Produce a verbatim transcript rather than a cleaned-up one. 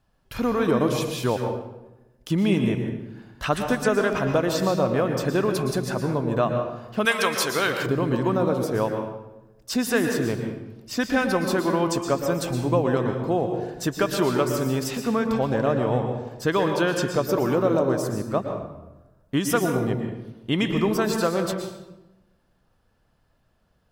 퇴로를 열어주십시오. 김미희님, 다주택자들의 반발이 심하다면 제대로 정책 잡은 겁니다. 현행 정책을 그대로 밀고 나가주세요. 칠사일칠님, 실패한 정책으로 집값은 정부가 올려놓고 집값이 올랐으니 세금을 더 내라뇨. 제가 언제 집값을 올려달라고 했습니까? 일사공공님, 이미 부동산 시장은